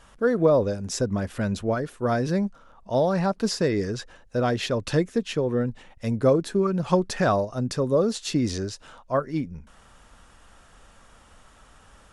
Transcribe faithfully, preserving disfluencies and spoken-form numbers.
"Very well, then," said my friend's wife, rising. "All I have to say is that I shall take the children and go to an hotel until those cheeses are eaten."